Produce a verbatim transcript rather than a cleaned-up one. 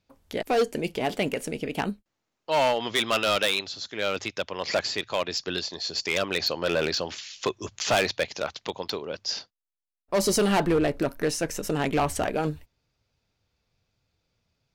och vara ute mycket helt enkelt, så mycket vi kan. Ja, om vill man nörda in så skulle jag titta på något slags cirkadiskt belysningssystem liksom, eller liksom få upp färgspektrat på kontoret. Och så sådana här blue light blockers också, sådana här glasögon.